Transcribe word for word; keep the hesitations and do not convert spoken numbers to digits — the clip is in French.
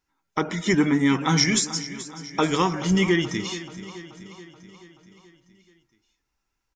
Appliqué de manière injuste, aggrave l'inégalité.